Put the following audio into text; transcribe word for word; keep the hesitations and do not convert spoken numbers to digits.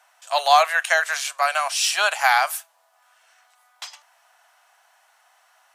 a lot of your characters by now should have.